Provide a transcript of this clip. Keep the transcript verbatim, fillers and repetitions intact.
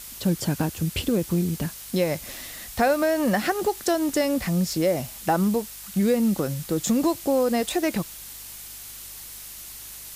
절차가 좀 필요해 보입니다. 예. 다음은 한국전쟁 당시에 남북 유엔군 또 중국군의 최대 격